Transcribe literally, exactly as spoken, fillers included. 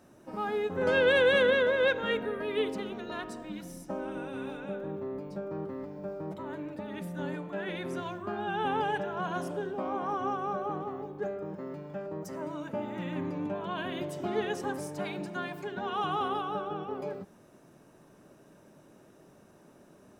By thee my greeting let me send, and if thy waves are red as blood, tell him my tears have stained thy flood.